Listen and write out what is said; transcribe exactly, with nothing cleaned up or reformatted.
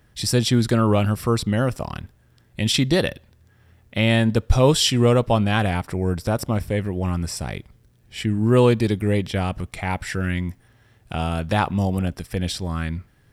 She said she was going to run her first marathon, and she did it. And the post she wrote up on that afterwards, that's my favorite one on the site. She really did a great job of capturing uh, that moment at the finish line.